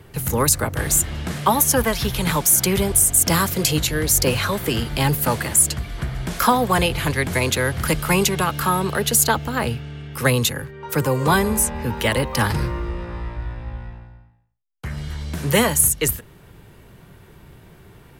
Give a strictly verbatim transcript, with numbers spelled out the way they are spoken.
to floor scrubbers. Also that he can help students, staff, and teachers stay healthy and focused. Call one eight hundred Grainger, click Grainger dot com, or just stop by. Grainger, for the ones who get it done. This is the